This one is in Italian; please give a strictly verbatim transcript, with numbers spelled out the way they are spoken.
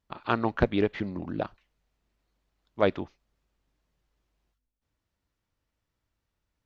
a, a non capire più nulla. Vai tu.